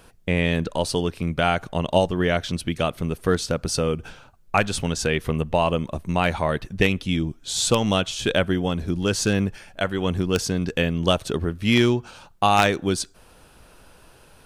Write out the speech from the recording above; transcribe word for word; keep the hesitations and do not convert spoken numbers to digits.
and also looking back on all the reactions we got from the first episode, I just want to say from the bottom of my heart, thank you so much to everyone who listened, everyone who listened and left a review. I was